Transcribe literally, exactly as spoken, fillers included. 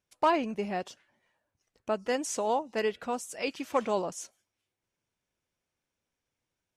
buying the hat, but then saw that it costs eighty-four dollars.